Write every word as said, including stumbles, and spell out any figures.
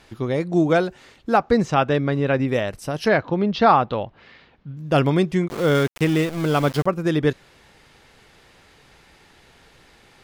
che è Google, l'ha pensata in maniera diversa, cioè ha cominciato dal momento in, eh, che le, la maggior parte delle persone